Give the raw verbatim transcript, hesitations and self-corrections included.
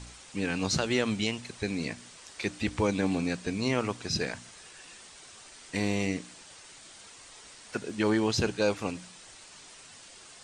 Mira, no sabían bien qué tenía, qué tipo de neumonía tenía o lo que sea. Eh, yo vivo cerca de frontera.